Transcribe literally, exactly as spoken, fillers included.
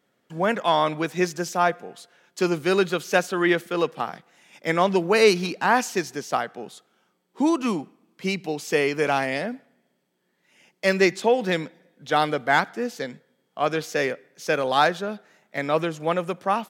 went on with his disciples to the village of Caesarea Philippi. And on the way, he asked his disciples, "Who do people say that I am?" And they told him, "John the Baptist, and others say, said Elijah, and others one of the prophets."